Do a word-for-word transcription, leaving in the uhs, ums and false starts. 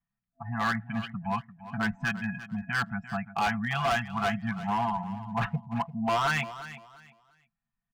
I had already finished the book, and I said to my therapist, like, I realized what I did wrong. My, my